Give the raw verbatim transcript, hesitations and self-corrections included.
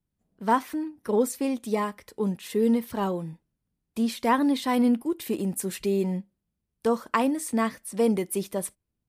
Waffen, Großwildjagd und schöne Frauen. Die Sterne scheinen gut für ihn zu stehen. Doch eines Nachts wendet sich das